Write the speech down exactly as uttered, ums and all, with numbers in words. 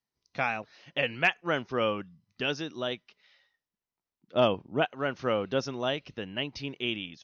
Kyle. And Matt Renfro does it like... Oh, Renfro doesn't like the nineteen eighties.